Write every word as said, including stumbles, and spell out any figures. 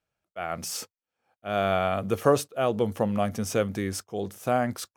bands. Uh, the first album from nineteen seventy is called Thanks